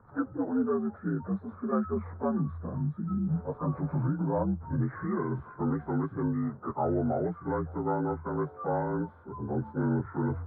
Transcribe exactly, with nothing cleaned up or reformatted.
Gibt eine Universität, das ist vielleicht das Spannendste an Siegen. Was kannst du zu Siegen sagen? Nicht viel. Ist für mich so ein bisschen die graue Maus vielleicht sogar Nordrhein-Westfalens. Ansonsten eine schöne